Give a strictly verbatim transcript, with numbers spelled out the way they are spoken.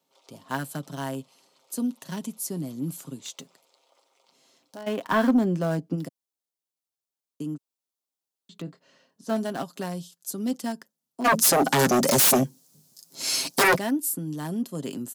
der Haferbrei zum traditionellen Frühstück. Bei armen Leuten nicht Frühstück, sondern auch gleich zum Mittag und zum Abendessen. Im ganzen Land wurde im